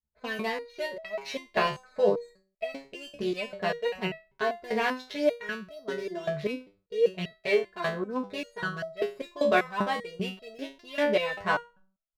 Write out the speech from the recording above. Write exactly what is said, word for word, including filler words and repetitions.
Financial action task force F A T F का गठन अंतर्राष्ट्रीय anti money laundering A M L कानूनों के सामंजस्य को बढ़ावा देने के लिए किया गया था।